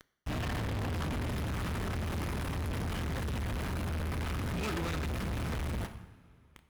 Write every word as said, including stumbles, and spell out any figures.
Muy bueno.